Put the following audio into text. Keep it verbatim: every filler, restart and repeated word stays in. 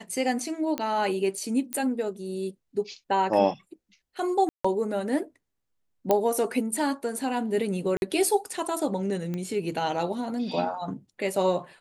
같이 간 친구가 이게 진입장벽이 높다. 근데 어, 한 번 먹으면은 먹어서 괜찮았던 사람들은 이거를 계속 찾아서 먹는 음식이다라고 하는 거야. 그래서